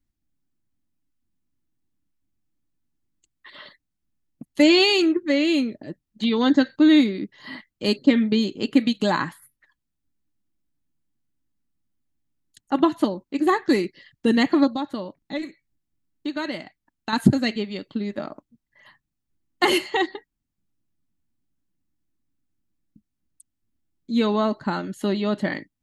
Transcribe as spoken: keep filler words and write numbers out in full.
Thing, thing. Do you want a clue? It can be it can be glass. A bottle. Exactly. The neck of a bottle. I, you got it. That's because I gave you a clue though. You're welcome. So your turn.